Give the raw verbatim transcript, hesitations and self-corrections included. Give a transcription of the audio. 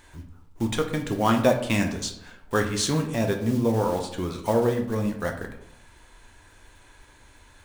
who took him to Wyandotte, Kansas, where he soon added new laurels to his already brilliant record.